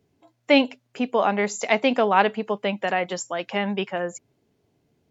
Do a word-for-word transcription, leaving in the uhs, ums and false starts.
think people understand. I think a lot of people think that I just like him because